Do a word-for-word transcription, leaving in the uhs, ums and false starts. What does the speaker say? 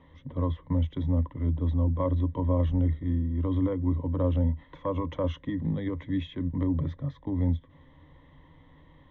Dorosły mężczyzna, który doznał bardzo poważnych i rozległych obrażeń twarzoczaszki. No i oczywiście był bez kasku, więc